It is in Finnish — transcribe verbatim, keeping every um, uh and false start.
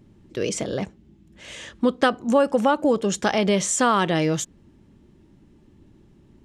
yksityiselle. Mutta voiko vakuutusta edes saada, jos